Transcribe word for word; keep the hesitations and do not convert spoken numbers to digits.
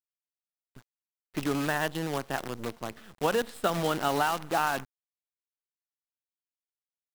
Could you imagine what that would look like? What if someone allowed God